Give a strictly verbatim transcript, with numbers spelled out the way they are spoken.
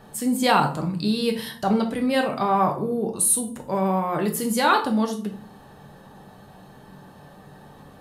лицензиатом. И там, например, у сублицензиата может быть